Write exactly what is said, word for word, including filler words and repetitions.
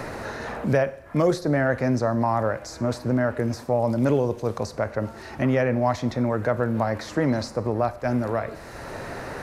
that most Americans are moderates. Most of the Americans fall in the middle of the political spectrum, and yet in Washington we're governed by extremists of the left and the right.